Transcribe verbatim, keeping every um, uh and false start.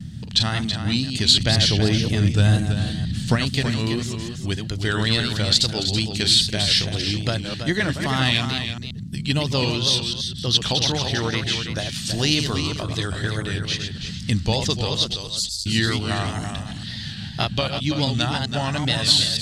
times week, especially, and then Frankenmuth with Bavarian Festival Week especially. But you're going to find, you know, those those cultural heritage, that flavor of their heritage in both of those year round. Uh, but you will not want to miss